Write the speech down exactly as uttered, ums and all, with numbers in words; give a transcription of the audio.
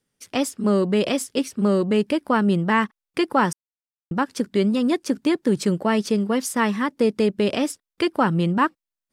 ét em bê ét ích em bê kết quả miền ba, kết quả Bắc trực tuyến nhanh nhất trực tiếp từ trường quay trên website H T T P S, kết quả miền Bắc.